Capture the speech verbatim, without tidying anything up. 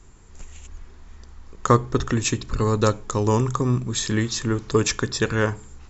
как подключить провода к колонкам усилителю точка тире